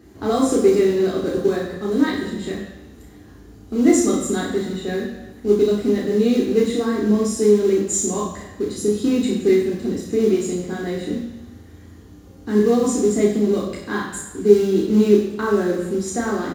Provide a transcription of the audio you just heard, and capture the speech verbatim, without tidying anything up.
I'll also be doing a little bit of work on the night vision show. On this month's night vision show, we'll be looking at the new Ridgeline Monsoon Elite Smock, which is a huge improvement on its previous incarnation. And we'll also be taking a look at the new Arrow from Starline.